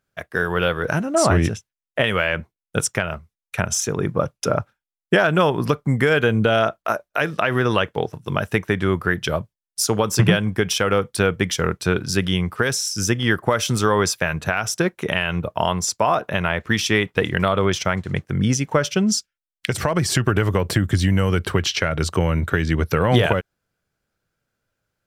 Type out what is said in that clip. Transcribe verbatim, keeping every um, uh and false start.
or whatever. I don't know. Sweet. I just anyway, that's kind of kind of silly, but uh, yeah, no, it was looking good, and uh, I I really like both of them. I think they do a great job. So once mm-hmm. again, good shout out to big shout out to Ziggy and Chris. Ziggy, your questions are always fantastic and on spot, and I appreciate that you're not always trying to make them easy questions. It's probably super difficult too, because you know the Twitch chat is going crazy with their own yeah. questions.